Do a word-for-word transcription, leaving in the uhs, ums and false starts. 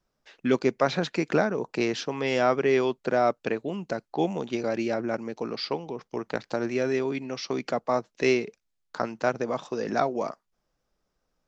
Lo que pasa es que, claro, que eso me abre otra pregunta. ¿Cómo llegaría a hablarme con los hongos? Porque hasta el día de hoy no soy capaz de cantar debajo del agua.